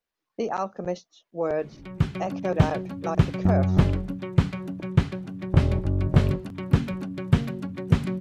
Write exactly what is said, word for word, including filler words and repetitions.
The alchemist's words echoed out like a curse.